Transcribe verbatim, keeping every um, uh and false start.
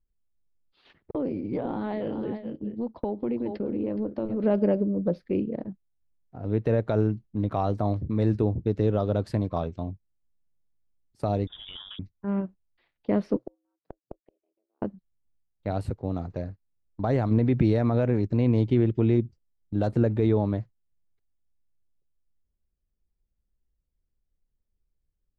तो यार वो खोपड़ी में थोड़ी है, वो तो रग रग में बस गई है। अभी तेरे कल निकालता हूँ, मिल तू, फिर तेरी रग रग से निकालता हूँ सारी। हाँ, क्या सुकून। क्या सुकून आता है। भाई हमने भी पिया है, मगर इतनी नहीं कि बिल्कुल ही लत लग गई हो हमें।